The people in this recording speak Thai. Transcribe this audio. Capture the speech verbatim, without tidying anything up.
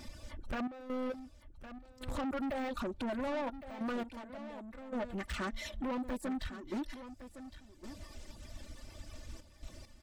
ประเมินความรุนแรงของตัวโรคประเมินการดำเนินโรคนะคะรวมไปจนถึง